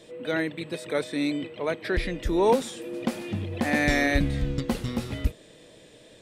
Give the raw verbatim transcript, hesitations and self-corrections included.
Going to be discussing electrician tools and